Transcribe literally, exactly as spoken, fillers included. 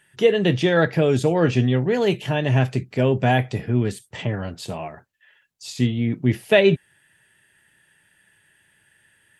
get into Jericho's origin, you really kind of have to go back to who his parents are. So you, we fade